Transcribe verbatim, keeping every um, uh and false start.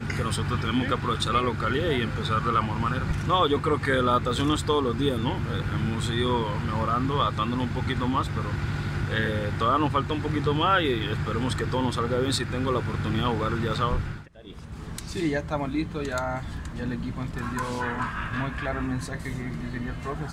que nosotros tenemos que aprovechar la localidad y empezar de la mejor manera. No, yo creo que la adaptación no es todos los días, ¿no? Eh, hemos ido mejorando, adaptándonos un poquito más, pero eh, todavía nos falta un poquito más y esperemos que todo nos salga bien si tengo la oportunidad de jugar el día sábado. Sí, ya estamos listos, ya, ya el equipo entendió muy claro el mensaje que, que quería el profe.